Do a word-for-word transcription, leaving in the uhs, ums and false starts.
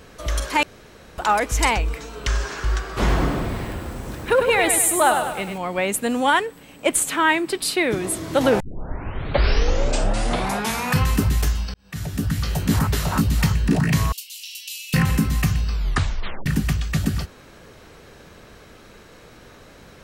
Hang up our tank. Who here is slow in more ways than one? It's time to choose the loser.